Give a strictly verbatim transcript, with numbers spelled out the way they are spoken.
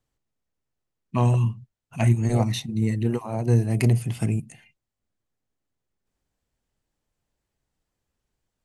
اه، ايوه ايوه، عشان يقللوا عدد الاجانب في الفريق.